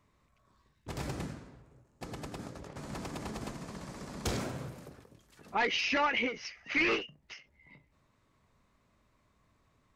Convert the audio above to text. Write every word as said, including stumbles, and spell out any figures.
I shot his feet!